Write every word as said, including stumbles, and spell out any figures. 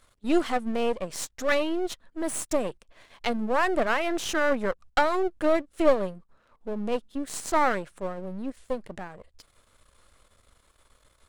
You have made a strange mistake, and one that I am sure your own good feeling will make you sorry for when you think about it."